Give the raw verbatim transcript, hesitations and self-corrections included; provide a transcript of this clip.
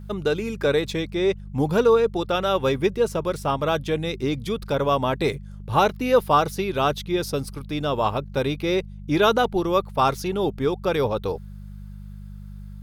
દલીલ કરે છે કે મુઘલોએ પોતાના વૈવિધ્યસભર સામ્રાજ્યને એકજૂથ કરવા માટે ભારતીય ફારસી રાજકીય સંસ્કૃતિના વાહક તરીકે ઇરાદાપૂર્વક ફારસીનો ઉપયોગ કર્યો હતો.